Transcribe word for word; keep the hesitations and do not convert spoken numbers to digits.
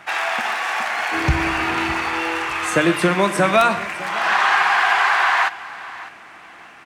Salut tout le monde, ça va ?